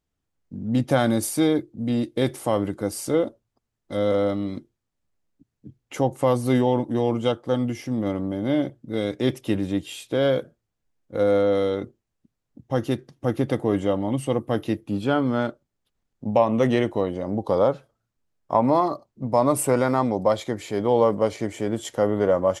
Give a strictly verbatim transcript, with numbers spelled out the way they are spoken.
Bir tanesi bir et fabrikası. Ee, Çok fazla yor, yoğuracaklarını düşünmüyorum beni. Ee, et gelecek işte. Ee, paket pakete koyacağım onu. Sonra paketleyeceğim ve banda geri koyacağım. Bu kadar. Ama bana söylenen bu. Başka bir şey de olabilir. Başka bir şey de çıkabilir. Yani